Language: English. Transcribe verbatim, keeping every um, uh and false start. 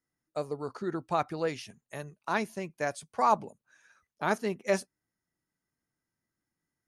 of the recruiter population. And I think that's a problem. I think S-